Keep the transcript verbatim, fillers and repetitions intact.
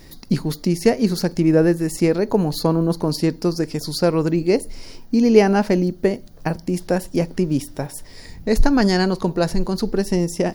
y Justicia y sus actividades de cierre, como son unos conciertos de Jesús Rodríguez y Liliana Felipe, artistas y activistas. Esta mañana nos complacen con su presencia